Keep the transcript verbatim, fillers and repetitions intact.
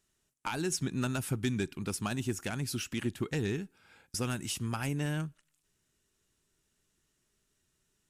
alles miteinander verbindet. Und das meine ich jetzt gar nicht so spirituell, sondern ich meine